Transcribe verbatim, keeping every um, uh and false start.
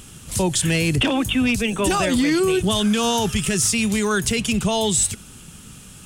folks made. Don't you even go no, there you? with me. Well, no, because, see, we were taking calls... Th-